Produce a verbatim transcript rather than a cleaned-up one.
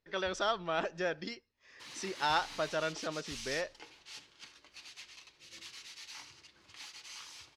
circle yang sama. Jadi si A pacaran sama si B.